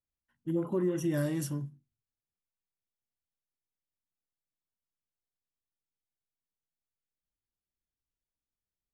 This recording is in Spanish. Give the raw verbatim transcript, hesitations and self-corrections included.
Tengo curiosidad de eso.